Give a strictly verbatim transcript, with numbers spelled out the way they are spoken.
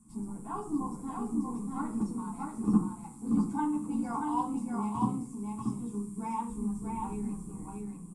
That was the most time-consuming part of my Xbox. We're just trying to figure out all these connections, just wraps and wiring.